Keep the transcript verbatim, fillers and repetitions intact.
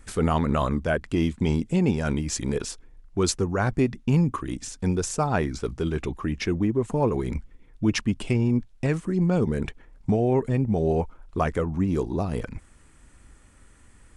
phenomenon that gave me any uneasiness was the rapid increase in the size of the little creature we were following, which became every moment more and more like a real lion.